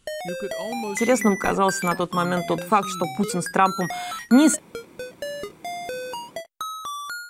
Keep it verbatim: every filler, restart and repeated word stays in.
Интересным казался на тот момент тот факт, что Путин с Трампом не